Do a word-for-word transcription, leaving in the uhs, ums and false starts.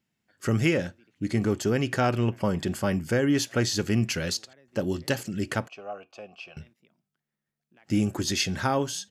From here, we can go to any cardinal point and find various places of interest that will definitely capture our attention. The Inquisition House,